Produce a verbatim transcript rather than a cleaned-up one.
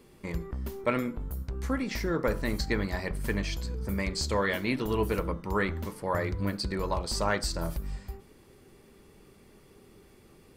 But I'm pretty sure by Thanksgiving I had finished the main story. I needed a little bit of a break before I went to do a lot of side stuff.